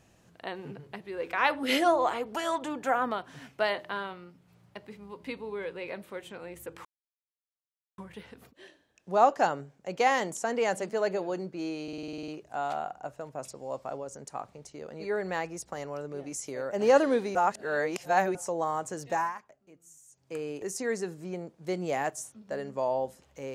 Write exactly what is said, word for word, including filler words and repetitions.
And mm-hmm. I'd be like, I will, I will do drama. But um, people, people were, like, unfortunately supportive. Welcome. Again, Sundance. I feel like it wouldn't be uh, a film festival if I wasn't talking to you. And you're in Maggie's Plan, one of the movies here. And the other movie, Doctor Salance, is back. It's a, a series of vignettes that involve a